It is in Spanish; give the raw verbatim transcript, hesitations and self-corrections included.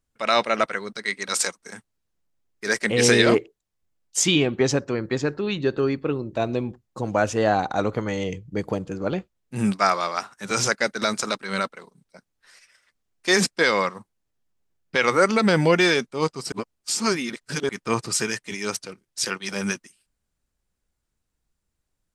Preparado para la pregunta que quiero hacerte. ¿Quieres que empiece yo? Eh, sí, empieza tú, empieza tú y yo te voy preguntando en- con base a, a lo que me, me cuentes, ¿vale? Mm, Va, va, va. Entonces acá te lanzo la primera pregunta. ¿Qué es peor? ¿Perder la memoria de todos tus seres o que todos tus seres queridos te ol- se olviden de ti?